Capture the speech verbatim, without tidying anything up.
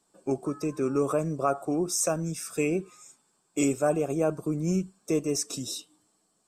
aux côtés de Lorraine Bracco, Sami Frey et Valeria Bruni Tedeschi.